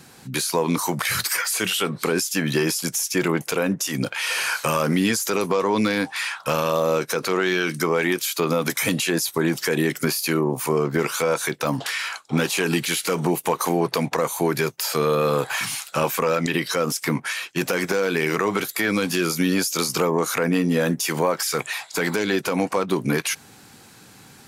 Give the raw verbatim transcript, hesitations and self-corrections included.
бесславных ублюдков. Совершенно прости меня, если цитировать Тарантино. А министр обороны, а, который говорит, что надо кончать с политкорректностью в верхах, и там начальники штабов по квотам проходят а, афроамериканским и так далее. Роберт Кеннеди, министр здравоохранения, антиваксер и так далее и тому подобное. Это